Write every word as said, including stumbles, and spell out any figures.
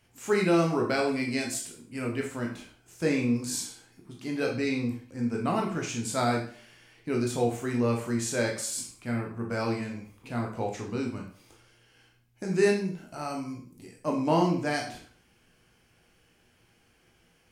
freedom, rebelling against, you know, different things. It ended up being, in the non-Christian side, you know, this whole free love, free sex, kind of rebellion, counterculture movement. And then um, among that